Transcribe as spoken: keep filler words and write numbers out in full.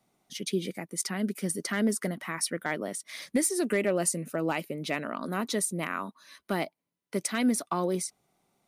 strategic at this time because the time is going to pass regardless. This is a greater lesson for life in general, not just now, but the time is always